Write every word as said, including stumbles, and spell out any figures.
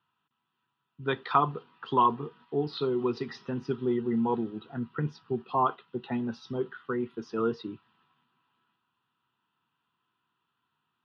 The Cub Club also was extensively remodeled, and Principal Park became a smoke-free facility.